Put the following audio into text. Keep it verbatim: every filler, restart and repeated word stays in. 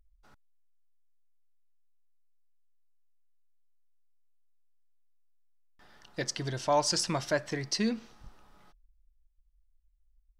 Let's give it a file system of FAT thirty-two.